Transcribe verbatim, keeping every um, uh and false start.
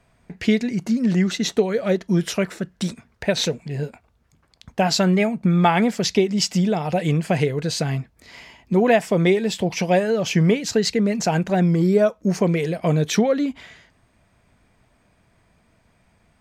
kapitel i din livshistorie og et udtryk for din personlighed. Der er så nævnt mange forskellige stilarter inden for havedesign. Nogle er formelle, strukturerede og symmetriske, mens andre er mere uformelle og naturlige.